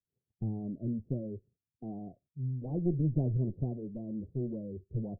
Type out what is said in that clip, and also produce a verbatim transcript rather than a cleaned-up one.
Um, and so uh, why would these guys want to travel down the freeway to watch